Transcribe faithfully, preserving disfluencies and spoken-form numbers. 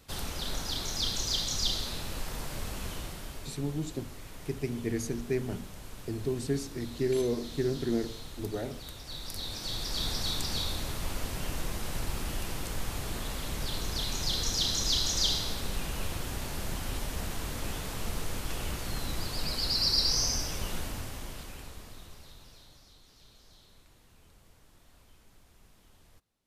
Muchísimo gusto que te interese el tema. Entonces, eh, quiero, quiero en primer lugar